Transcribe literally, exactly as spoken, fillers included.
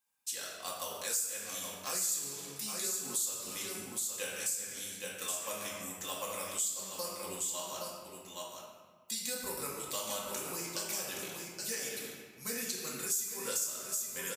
ya atau S N I I S O tiga puluh satu ribu dan S N I dan delapan ribu delapan ratus empat puluh delapan. Tiga program utama The Way Academy yaitu manajemen risiko dasar,